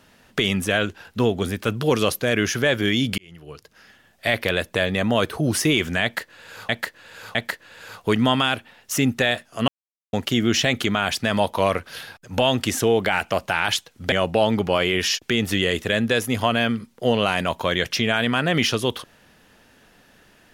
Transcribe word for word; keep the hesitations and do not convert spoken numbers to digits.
pénzzel dolgozni, tehát borzasztó erős vevői igény volt. El kellett telnie majd húsz évnek, hogy ma már szinte a napon kívül senki más nem akar banki szolgáltatást be a bankba és pénzügyeit rendezni, hanem online akarja csinálni, már nem is az otthon.